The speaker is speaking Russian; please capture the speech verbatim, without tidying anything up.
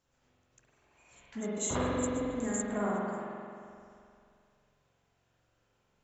напиши вместо меня справка